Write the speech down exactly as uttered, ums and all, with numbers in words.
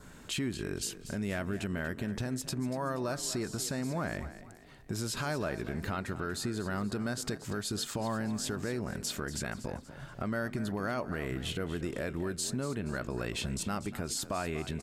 chooses, and the average American tends to more or less see it the same way. This is highlighted in controversies around domestic versus foreign surveillance, for example. Americans were outraged over the Edward Snowden revelations, not because spy agents